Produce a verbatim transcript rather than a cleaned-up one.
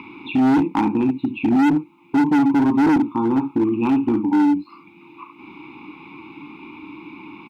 Tué à d'altitude, aucun cours d'eau ne traverse le village de Bronze.